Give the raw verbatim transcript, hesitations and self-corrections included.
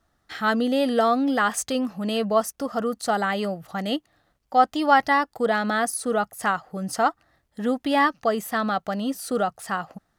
हामीले long lasting हुने वस्तुहरू चलायौँ भने कतिवटा कुरामा सुरक्षा हुन्छ, रुपियाँ पैसामा पनि सुरक्षा